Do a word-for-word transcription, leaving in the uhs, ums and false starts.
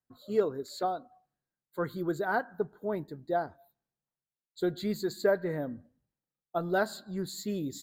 heal his son, for he was at the point of death. So Jesus said to him, "Unless you see